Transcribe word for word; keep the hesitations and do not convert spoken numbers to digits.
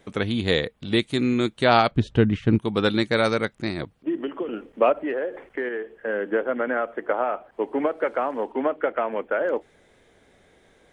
रही है, लेकिन क्या आप इस ट्रेडिशन को बदलने का इरादा रखते हैं अब? जी बिल्कुल, बात यह है कि जैसा मैंने आपसे कहा, हुकूमत का काम हुकूमत का काम होता है।